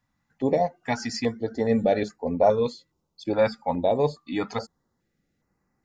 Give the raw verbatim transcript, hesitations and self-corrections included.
Prefectura casi siempre tienen varios condados, ciudades-condados y otras estructuras.